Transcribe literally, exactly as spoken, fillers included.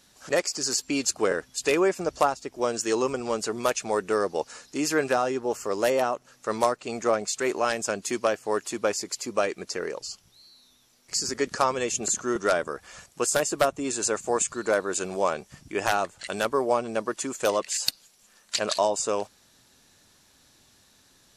Next is a speed square. Stay away from the plastic ones. The aluminum ones are much more durable. These are invaluable for layout, for marking, drawing straight lines on two by four, two by six, two by eight materials. Next is a good combination screwdriver. What's nice about these is they're four screwdrivers in one. You have a number one and number two Phillips, and also